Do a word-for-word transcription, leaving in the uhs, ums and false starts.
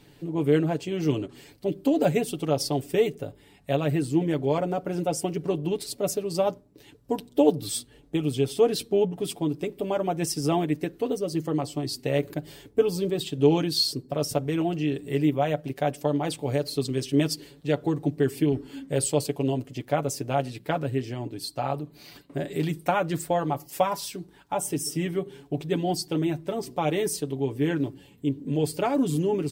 no governo Ratinho Júnior. Então, toda a reestruturação feita, ela resume agora na apresentação de produtos para ser usado por todos, pelos gestores públicos, quando tem que tomar uma decisão, ele ter todas as informações técnicas, pelos investidores, para saber onde ele vai aplicar de forma mais correta os seus investimentos, de acordo com o perfil é, socioeconômico de cada cidade, de cada região do Estado. É, ele está de forma fácil, acessível, o que demonstra também a transparência do governo em mostrar os números